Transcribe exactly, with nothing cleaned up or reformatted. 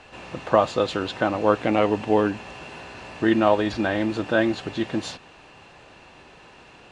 the processor is kind of working overboard, reading all these names and things, but you can